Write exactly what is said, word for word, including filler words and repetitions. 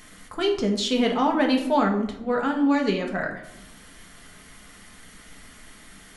Acquaintance she had already formed were unworthy of her.